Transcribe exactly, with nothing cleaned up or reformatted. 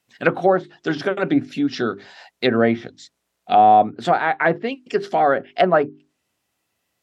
And of course, there's going to be future iterations. Um, so I, I think as far as, and like,